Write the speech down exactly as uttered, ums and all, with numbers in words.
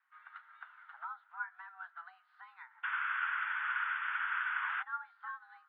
The most important member was the lead singer. You know, he sounded like...